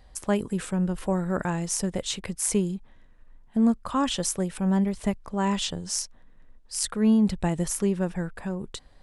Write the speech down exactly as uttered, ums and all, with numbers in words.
slightly from before her eyes so that she could see, and looked cautiously from under thick lashes, screened by the sleeve of her coat.